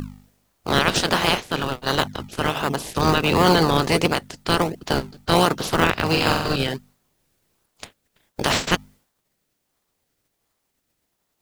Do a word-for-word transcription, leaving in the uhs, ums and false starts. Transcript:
معرفش ده هيحصل ولا لأ بصراحة، بس هما بيقولوا إن المواضيع دي بقت تتطور تتطور بسرعة أوي أوي يعني. ده